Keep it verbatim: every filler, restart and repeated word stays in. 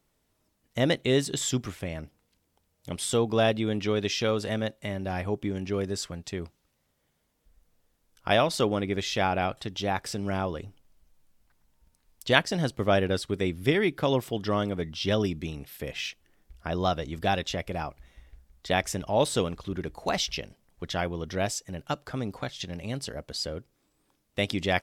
Emmett is a super fan. I'm so glad you enjoy the shows, Emmett, and I hope you enjoy this one too. I also want to give a shout out to Jackson Rowley. Jackson has provided us with a very colorful drawing of a jelly bean fish. I love it. You've got to check it out. Jackson also included a question, which I will address in an upcoming question and answer episode. Thank you, Jackson.